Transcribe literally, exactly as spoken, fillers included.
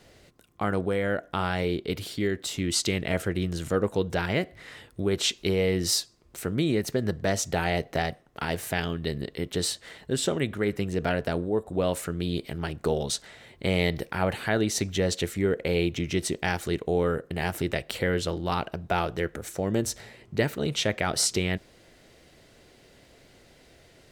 aren't aware, I adhere to Stan Efferding's vertical diet, which is, for me, it's been the best diet that I've found, and it just, there's so many great things about it that work well for me and my goals. And I would highly suggest, if you're a jiu-jitsu athlete or an athlete that cares a lot about their performance, definitely check out Stan.